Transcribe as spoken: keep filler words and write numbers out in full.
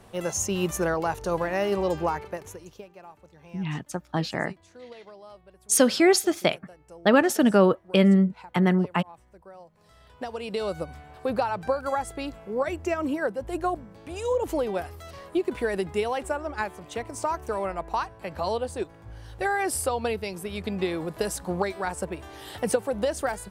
The seeds that are left over and any little black bits that you can't get off with your hands. Yeah, it's a pleasure. So here's the thing. Like, we're just going to go in and then I... Now, what do you do with them? We've got a burger recipe right down here that they go beautifully with. You can puree the daylights out of them, add some chicken stock, throw it in a pot, and call it a soup. There is so many things that you can do with this great recipe. And so for this recipe,